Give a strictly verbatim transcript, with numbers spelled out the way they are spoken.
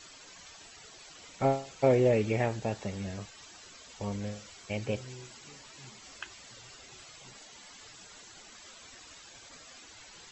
Oh, oh yeah, you have that thing now. One edit.